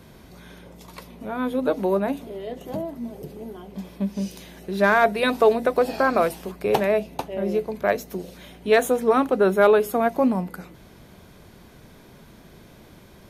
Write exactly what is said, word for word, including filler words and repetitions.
É uma ajuda boa, né? É, já é demais. Já adiantou muita coisa pra nós, porque, né, é. nós ia comprar isso tudo. E essas lâmpadas, elas são econômicas.